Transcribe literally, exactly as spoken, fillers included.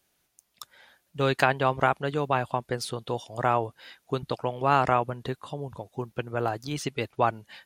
โดยการยอมรับนโยบายความเป็นส่วนตัวของเรา คุณตกลงว่าเราบันทึกข้อมูลของคุณเป็นเวลา ยี่สิบเอ็ด วัน